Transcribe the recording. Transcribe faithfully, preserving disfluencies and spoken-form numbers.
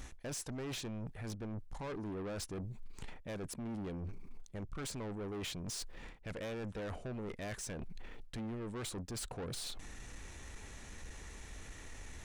Estimation has been partly arrested at its medium, and personal relations have added their homely accent to universal discourse.